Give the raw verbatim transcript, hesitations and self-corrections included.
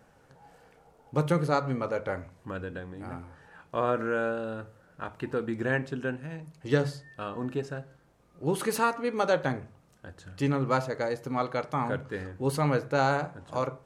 बच्चों के साथ भी मदर टंग मदर टंग में। और आपके तो अभी ग्रैंड चिल्ड्रन हैं? यस। उनके साथ उसके साथ भी मदर टंग अच्छा चीनल भाषा का इस्तेमाल करता हूँ, करते हैं, वो समझता है। अच्छा। और